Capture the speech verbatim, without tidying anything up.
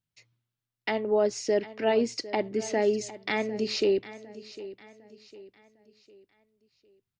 and was surprised at the size and the shape.